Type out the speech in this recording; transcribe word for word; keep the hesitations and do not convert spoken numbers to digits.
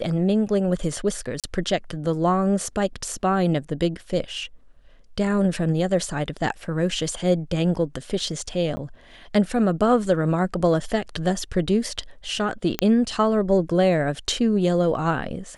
and mingling with his whiskers projected the long, spiked spine of the big fish. Down from the other side of that ferocious head dangled the fish's tail, and from above the remarkable effect thus produced shot the intolerable glare of two yellow eyes.